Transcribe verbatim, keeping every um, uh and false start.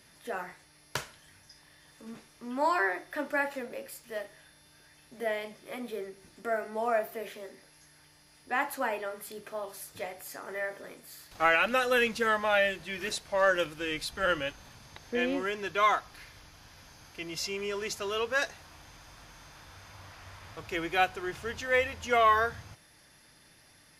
jar. More compression makes the the engine burn more efficient. That's why you don't see pulse jets on airplanes. Alright, I'm not letting Jeremiah do this part of the experiment. Please? And we're in the dark. Can you see me at least a little bit? Okay, we got the refrigerated jar.